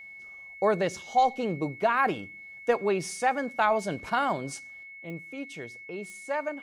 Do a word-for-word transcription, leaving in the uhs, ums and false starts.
Or this hulking Bugatti that weighs seven thousand pounds and features a seven